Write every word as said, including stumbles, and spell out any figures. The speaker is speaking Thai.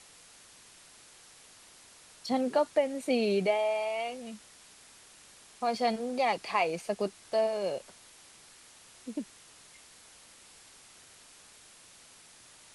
ฉันก็เป็นสีแดงเพราะฉันอยากไถสกูตเตอร์